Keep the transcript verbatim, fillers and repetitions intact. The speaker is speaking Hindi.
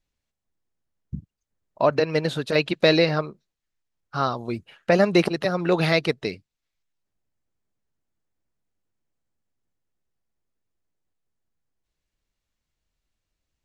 और देन मैंने सोचा है कि पहले हम, हाँ वही, पहले हम देख लेते हैं हम लोग हैं कितने।